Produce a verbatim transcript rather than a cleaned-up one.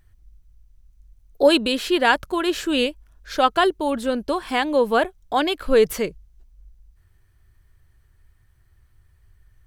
ওই বেশি রাত করে শুয়ে সকাল পর্যন্ত হ্যাংওভার অনেক হয়েছে।